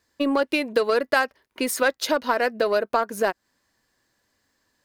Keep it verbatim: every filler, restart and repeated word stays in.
मतींत दवरतात की स्वच्छ भारत दवरपाक जाय.